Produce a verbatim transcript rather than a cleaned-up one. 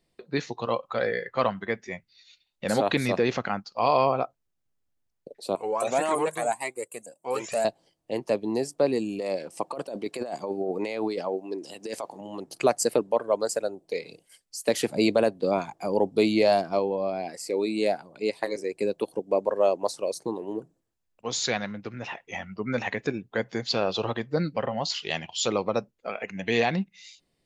ضيف وكرا- ك- كرم بجد يعني. يعني صح ممكن صح يضيفك عنده. اه اه لا. صح. وعلى طب انا فكره اقول لك على برضو. حاجه كده. قول. انت انت بالنسبه لل فكرت قبل كده او ناوي او من اهدافك عموما تطلع تسافر بره مثلا ت- تستكشف اي بلد اوروبيه او اسيويه او اي حاجه زي كده تخرج بقى بره مصر اصلا عموما؟ بص يعني من ضمن الح... يعني من ضمن الحاجات اللي بجد نفسي ازورها جدا بره مصر، يعني خصوصا لو بلد اجنبيه يعني.